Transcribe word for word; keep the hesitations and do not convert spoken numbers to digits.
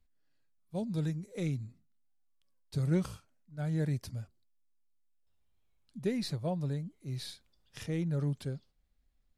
Wandeling één. Terug naar je ritme. Deze wandeling is geen route,